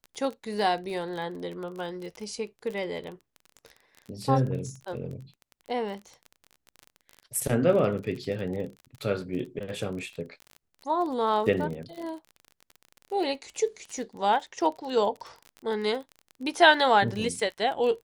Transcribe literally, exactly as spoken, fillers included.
Çok güzel bir yönlendirme bence. Teşekkür ederim. Rica ederim. Ne Haklısın. demek. Evet. Sende var mı peki hani bu tarz bir yaşanmışlık, Vallahi deneyim? bende böyle küçük küçük var. Çok yok. Hani bir tane Hı vardı hı. lisede. O